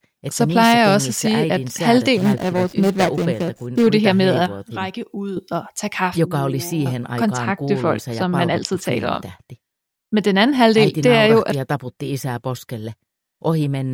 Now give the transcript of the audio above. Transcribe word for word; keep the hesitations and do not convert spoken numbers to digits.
Så plejer jeg også at sige, at halvdelen af vores netværksindsats, det er jo det her med at række ud og tage kaffe og kontakte folk, som man altid taler om. Men den anden halvdel, det er jo at